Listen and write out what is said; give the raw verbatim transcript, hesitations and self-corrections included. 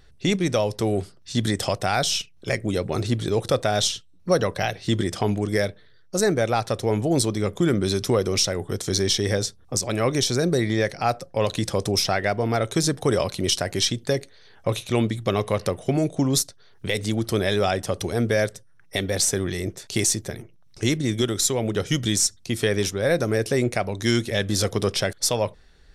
Hibrid autó, hibrid hatás, legújabban hibrid oktatás, vagy akár hibrid hamburger, az ember láthatóan vonzódik a különböző tulajdonságok ötvözéséhez. Az anyag és az emberi lélek átalakíthatóságában már a középkori alkimisták is hittek, akik lombikban akartak homunculuszt, vegyi úton előállítható embert, emberszerű lényt készíteni. A hibrid görög szó amúgy a hübrisz kifejezésből ered, amelyet leginkább a gőg, elbizakodottság szavak